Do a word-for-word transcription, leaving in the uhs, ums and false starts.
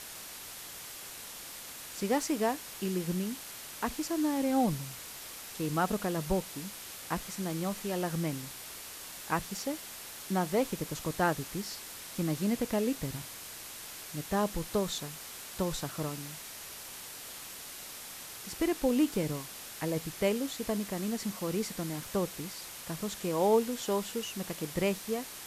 Σιγά σιγά οι λιγμοί άρχισαν να αεραιώνουν και η Μαύρο Καλαμπόκη άρχισε να νιώθει αλλαγμένη. Άρχισε να δέχεται το σκοτάδι της και να γίνεται καλύτερα. Μετά από τόσα, τόσα χρόνια. Της πήρε πολύ καιρό, αλλά επιτέλους ήταν ικανή να συγχωρήσει τον εαυτό της, καθώς και όλους όσους με κακεντρέχεια